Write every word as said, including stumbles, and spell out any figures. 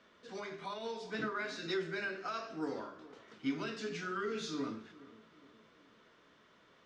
At this point, Paul's been arrested. There's been an uproar. He went to Jerusalem.